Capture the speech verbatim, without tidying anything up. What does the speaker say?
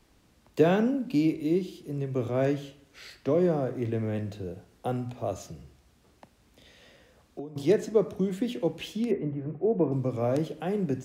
Dann gehe ich in den Bereich Steuerelemente anpassen. Und jetzt überprüfe ich, ob hier in diesem oberen Bereich Einbeziehung